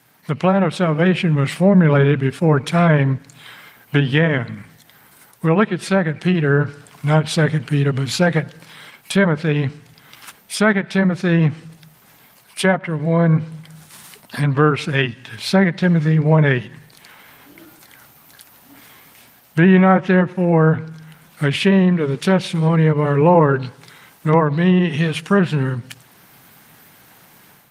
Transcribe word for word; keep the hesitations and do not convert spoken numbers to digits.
The plan of salvation was formulated before time began. We'll look at Second Peter, not Second Peter, but Second Timothy. Second Timothy chapter one and verse eight. Second Timothy one eight. Be ye not therefore ashamed of the testimony of our Lord, nor me his prisoner,